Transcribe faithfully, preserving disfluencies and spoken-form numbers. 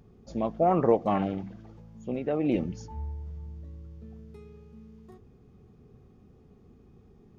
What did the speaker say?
માં કોણ રોકાણું? સુનિતા વિલિયમ્સ.